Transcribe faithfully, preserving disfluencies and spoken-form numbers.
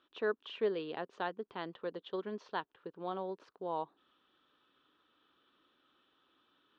chirped shrilly outside the tent where the children slept with one old squaw.